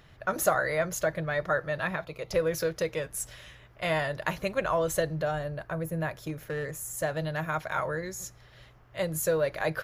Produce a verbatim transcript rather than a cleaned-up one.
I'm sorry, I'm stuck in my apartment. I have to get Taylor Swift tickets. And I think when all is said and done, I was in that queue for seven and a half hours. And so, like, I